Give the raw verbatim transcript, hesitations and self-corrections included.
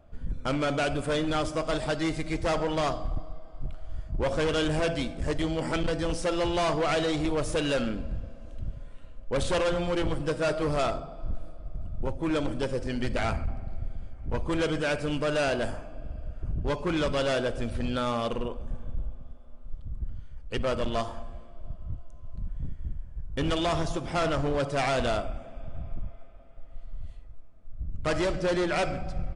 أما بعد، فإن أصدق الحديث كتاب الله، وخير الهدي هدي محمد صلى الله عليه وسلم، وشر الأمور محدثاتها، وكل محدثة بدعة، وكل بدعة ضلالة، وكل ضلالة في النار. عباد الله، إن الله سبحانه وتعالى قد يبتلي العبد